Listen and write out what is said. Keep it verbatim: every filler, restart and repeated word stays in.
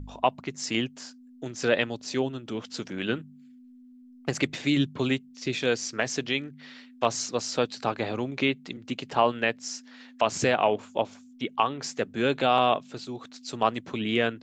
abgezielt unsere Emotionen durchzuwühlen. Es gibt viel politisches Messaging, was, was heutzutage herumgeht im digitalen Netz, was sehr auf, auf die Angst der Bürger versucht zu manipulieren,